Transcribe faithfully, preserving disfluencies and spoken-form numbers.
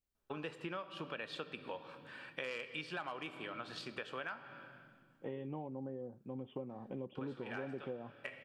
Un destino súper exótico. Eh, Isla Mauricio, no sé si te suena. Eh, no, no me, no me suena en lo absoluto. Pues mira, ¿dónde esto, queda?